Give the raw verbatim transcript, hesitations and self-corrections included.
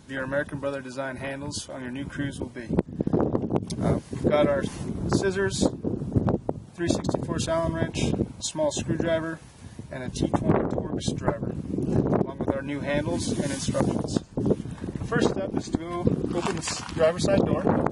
your American Brother design handles on your new cruise will be. Uh, we've got our scissors, three sixty-fourths Allen wrench, a small screwdriver, and a T twenty Torx driver, along with our new handles and instructions. The first step is to go open the driver's side door.